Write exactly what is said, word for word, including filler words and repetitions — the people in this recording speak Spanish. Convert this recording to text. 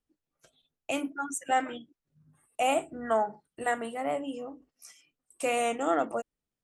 Entonces la amiga, eh, no, la amiga le dijo que no, no podía.